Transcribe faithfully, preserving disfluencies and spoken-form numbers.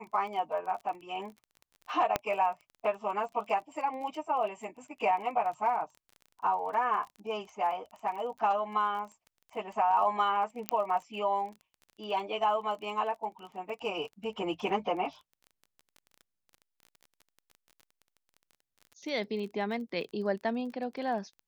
campañas, ¿verdad? También para que las personas, porque antes eran muchas adolescentes que quedan embarazadas, ahora yeah, se, ha, se han educado más, se les ha dado más información y han llegado más bien a la conclusión de que, de que ni quieren tener. Sí, definitivamente. Igual también creo que las